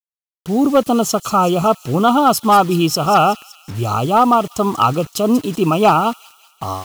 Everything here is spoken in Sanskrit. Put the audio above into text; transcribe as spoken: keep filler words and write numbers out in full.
पूर्वतनसखायः पुनः अस्माभिः सह व्यायामार्थम् आगच्छन् इति मया